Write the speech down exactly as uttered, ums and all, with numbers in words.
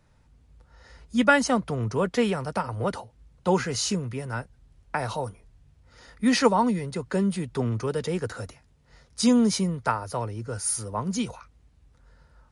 一般像董卓这样的大魔头都是性别男，爱好女，于是王允就根据董卓的这个特点，精心打造了一个死亡计划。